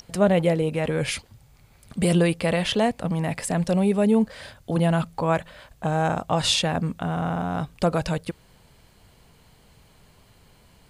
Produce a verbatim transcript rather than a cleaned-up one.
Van egy elég erős bérlői kereslet, aminek szemtanúi vagyunk, ugyanakkor uh, azt sem uh, tagadhatjuk.